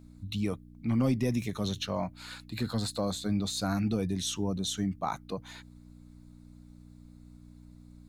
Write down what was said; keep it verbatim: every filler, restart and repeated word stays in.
Dio, non ho idea di che cosa c'ho, di che cosa sto, sto indossando e del suo, del suo impatto.